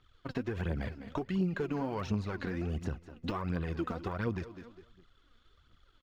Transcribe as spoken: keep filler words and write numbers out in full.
Foarte devreme. Copiii încă nu au ajuns la grădiniță. Doamnele educatoare au de...